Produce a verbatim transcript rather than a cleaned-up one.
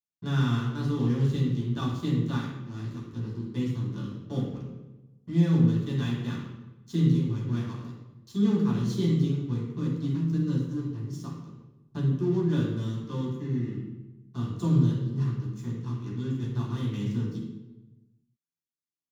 那但是我用现金到现在我来讲，真的是非常的后悔。因为我们先来讲现金回馈好了，信用卡的现金回馈其实它真的是很少的，很多人呢都去呃中了银行的圈套，也不是圈套，它也没设计。